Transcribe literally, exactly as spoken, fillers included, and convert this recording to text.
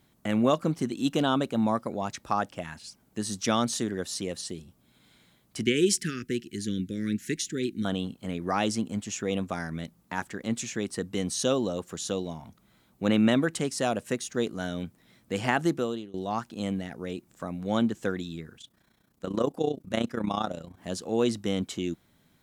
and welcome to the Economic and Market Watch podcast. This is John Suter of C F C. Today's topic is on borrowing fixed-rate money in a rising interest rate environment after interest rates have been so low for so long. When a member takes out a fixed-rate loan, they have the ability to lock in that rate from one to thirty years. The local banker motto has always been to